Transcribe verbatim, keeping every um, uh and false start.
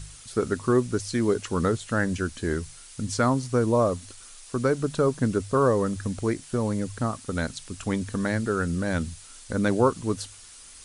so that the crew of the Sea Witch were no stranger to, and sounds they loved, for they betokened a thorough and complete feeling of confidence between commander and men, and they worked with